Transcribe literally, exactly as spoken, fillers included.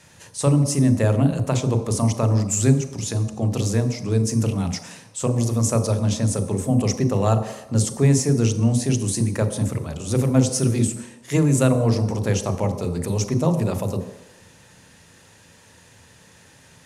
Só na medicina interna, a taxa de ocupação está nos duzentos por cento, com trezentos doentes internados. Somos avançados à Renascença pelo Fundo Hospitalar, na sequência das denúncias do Sindicato dos Enfermeiros. Os enfermeiros de serviço realizaram hoje um protesto à porta daquele hospital, devido à falta de...